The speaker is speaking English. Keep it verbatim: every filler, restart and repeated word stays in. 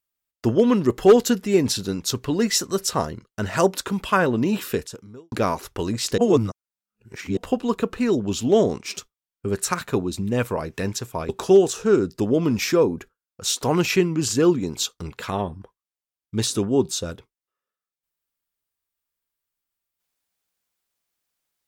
The woman reported the incident to police at the time and helped compile an e-fit at Millgarth Police Station. A public appeal was launched. Her attacker was never identified. The court heard the woman showed astonishing resilience and calm. Mister Wood said,